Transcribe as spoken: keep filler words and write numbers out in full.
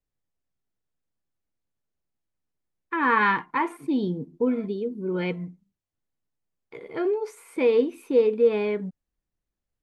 Ah, assim, o livro é. Eu não sei se ele é